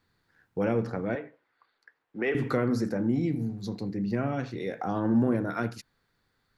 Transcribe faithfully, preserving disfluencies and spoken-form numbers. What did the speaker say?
voilà, au travail. Mais vous, quand même, vous êtes amis, vous vous entendez bien. Et à un moment, il y en a un qui